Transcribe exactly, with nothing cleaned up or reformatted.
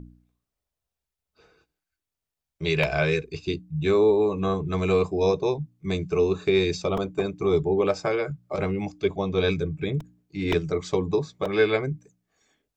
Mira, a ver, es que yo no, no me lo he jugado todo, me introduje solamente dentro de poco a la saga, ahora mismo estoy jugando el Elden Ring y el Dark Souls dos paralelamente,